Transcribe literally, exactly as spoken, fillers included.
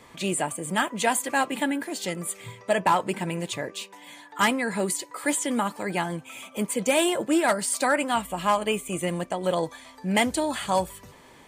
Jesus is not just about becoming Christians, but about becoming the church. I'm your host, Kristen Mockler-Young, and today we are starting off the holiday season with a little mental health